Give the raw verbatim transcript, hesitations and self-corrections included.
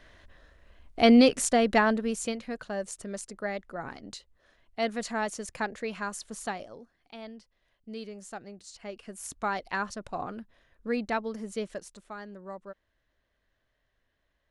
And next day Bounderby sent her clothes to Mister Gradgrind, advertised his country house for sale, and, needing something to take his spite out upon, redoubled his efforts to find the robber.